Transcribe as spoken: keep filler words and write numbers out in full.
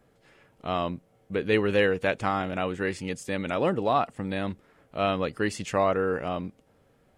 Um, but they were there at that time, and I was racing against them, and I learned a lot from them, uh, like Gracie Trotter, um,